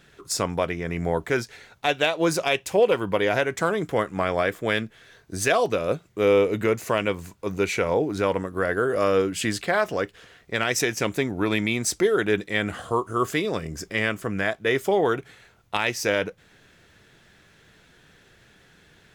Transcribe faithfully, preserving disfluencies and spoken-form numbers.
somebody anymore, because that was, I told everybody I had a turning point in my life when Zelda, uh, a good friend of, of the show, Zelda McGregor, uh, she's Catholic, and I said something really mean-spirited and hurt her feelings. And from that day forward, I said,